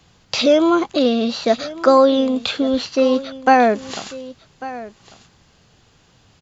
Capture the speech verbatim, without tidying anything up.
Tim is going to see Bert.